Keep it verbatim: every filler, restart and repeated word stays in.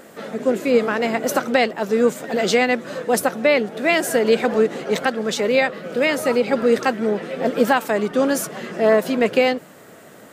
يكون في معناها استقبال الضيوف الأجانب واستقبال توانسة اللي يحبوا يقدموا مشاريع، توانسة اللي يحبوا يقدموا الإضافة لتونس في مكان